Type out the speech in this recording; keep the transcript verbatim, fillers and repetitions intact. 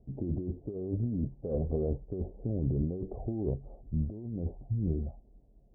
qui est desservie par la station de métro d'Aumesnil.